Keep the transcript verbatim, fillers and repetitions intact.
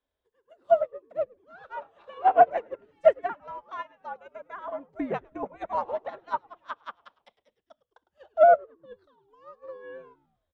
ฉันอยากร้องไห้ในตอนนั้นหน้ามันเปียกดูไม่ออกว่าฉันร้อง